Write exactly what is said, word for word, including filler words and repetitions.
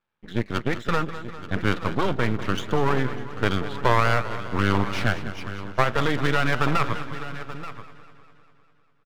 Executive excellence, and personal well-being through stories that inspire real change. I believe we don't have enough of it.